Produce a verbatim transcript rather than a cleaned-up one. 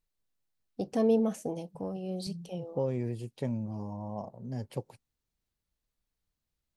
痛みますね、こういう事件は。こういう事件がね、ちょく